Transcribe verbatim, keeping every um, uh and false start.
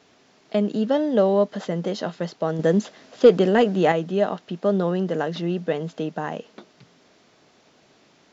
An even lower percentage of respondents said they liked the idea of people knowing the luxury brands they buy.